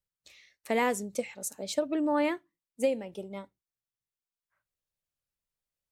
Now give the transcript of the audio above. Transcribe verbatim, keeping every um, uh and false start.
فلازم تحرص على شرب الموية زي ما قلنا.